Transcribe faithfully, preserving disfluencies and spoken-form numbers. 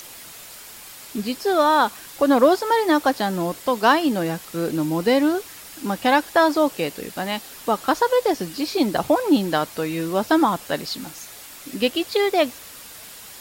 実は、このローズマリーの赤ちゃんの夫ガイの役のモデル、まあ、キャラクター造形というかね、はカサベテス自身だ、本人だという噂もあったりします。劇中で